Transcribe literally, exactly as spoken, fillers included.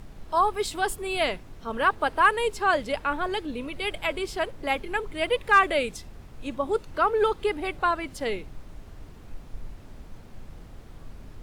अविश्वसनीय! हमरा पता नहि छल जे अहाँ लग limited edition platinum credit card अछि। ई बहुत कम लोककेँ भेटि पाबैत छै।